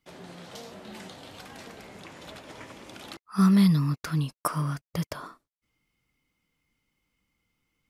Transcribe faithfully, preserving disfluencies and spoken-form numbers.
雨の音に変わってた。